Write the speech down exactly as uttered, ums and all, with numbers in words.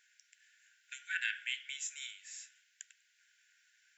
The weather made me sneeze.